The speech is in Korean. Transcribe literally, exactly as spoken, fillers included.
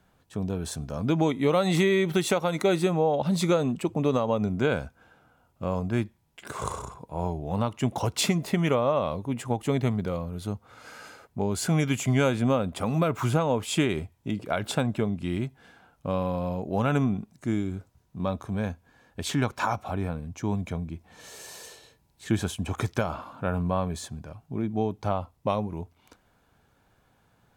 정답이었습니다. 근데 뭐 열한 시부터 시작하니까 이제 뭐 한 시간 조금 더 남았는데, 어, 근데, 어, 워낙 좀 거친 팀이라 그 걱정이 됩니다. 그래서 뭐 승리도 중요하지만 정말 부상 없이 이 알찬 경기, 어, 원하는 그 만큼의 실력 다 발휘하는 좋은 경기 치르셨으면 좋겠다라는 마음이 있습니다. 우리 뭐 다 마음으로